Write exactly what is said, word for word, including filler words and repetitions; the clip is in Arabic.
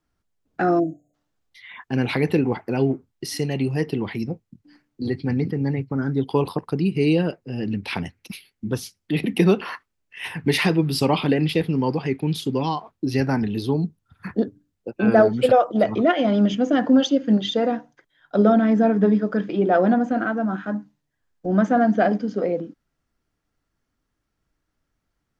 اه. انا الحاجات الوح... لو السيناريوهات الوحيده اللي اتمنيت ان انا يكون عندي القوه الخارقه دي هي آه، الامتحانات. بس غير كده مش حابب بصراحه، لان شايف ان الموضوع هيكون صداع زياده عن اللزوم. لو آه، في مش عارف الع... لا, بصراحه. لا يعني مش مثلا اكون ماشيه في الشارع، الله انا عايزه اعرف ده بيفكر في ايه. لو انا مثلا قاعده مع حد ومثلا سالته سؤال